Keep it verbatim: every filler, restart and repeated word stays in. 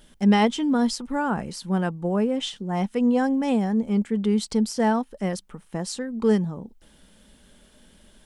Imagine my surprise when a boyish, laughing young man introduced himself as Professor Glenholt.